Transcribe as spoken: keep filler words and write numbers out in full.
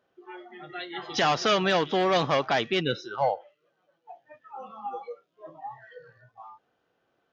假设没有做任何改变的时候。